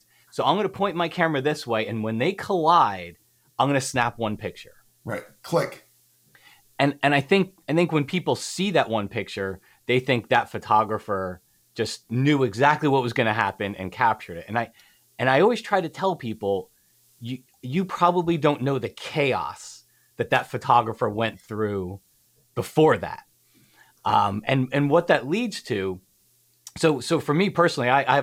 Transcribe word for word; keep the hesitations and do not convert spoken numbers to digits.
So I'm going to point my camera this way, and when they collide, I'm going to snap one picture. Right. Click. And and I think I think when people see that one picture, they think that photographer just knew exactly what was going to happen and captured it. And I and I always try to tell people, you you probably don't know the chaos that that photographer went through before that. Um, and and what that leads to. So so for me personally, I, I have